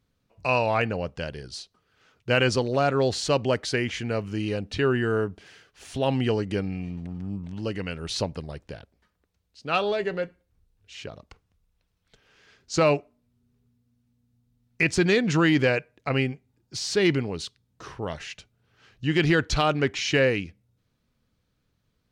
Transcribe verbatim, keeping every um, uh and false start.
Oh, I know what that is. That is a lateral subluxation of the anterior flumulin ligament or something like that. It's not a ligament. Shut up. So it's an injury that, I mean, Saban was crushed. You could hear Todd McShay